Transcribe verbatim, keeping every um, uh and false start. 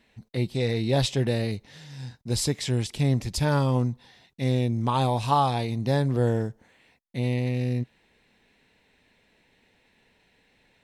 A K A yesterday, the Sixers came to town in Mile High in Denver, and